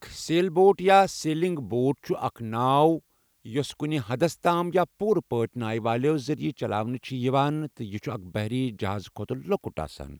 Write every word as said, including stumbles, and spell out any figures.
اکھ sale boat یا selling boat چھُ اکھ ناو یوٚس کُنہِ حدس تام یا پوٗرٕ پٲٹھۍ نایہِ والٮ۪و ذٔریعہٕ چلاونہٕ چھِ یِوان تہٕ یہِ چھُ اکھ بحری جہازٕ کھۄتہٕ لۄکُٹ آسان۔